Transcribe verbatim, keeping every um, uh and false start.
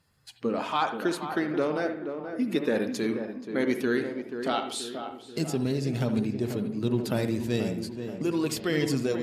But a hot Krispy Kreme donut, you can get that in two, maybe three, tops. It's amazing how many different little tiny things, little experiences that